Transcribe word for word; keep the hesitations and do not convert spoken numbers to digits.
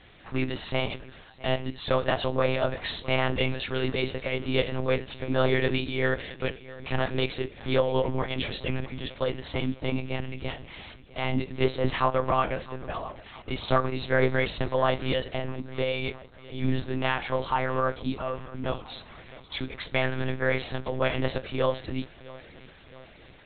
be the same. And so that's a way of expanding this really basic idea in a way that's familiar to the ear, but kind of makes it feel a little more interesting than if you just play the same thing again and again. And this is how the ragas develop. They start with these very, very simple ideas, and they use the natural hierarchy of notes to expand them in a very simple way, and this appeals to the